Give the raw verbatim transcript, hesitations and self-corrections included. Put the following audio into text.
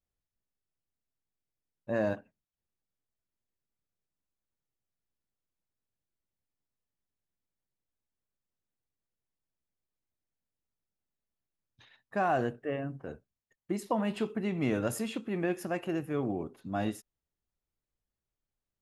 É, cara, tenta. Principalmente o primeiro. Assiste o primeiro que você vai querer ver o outro. Mas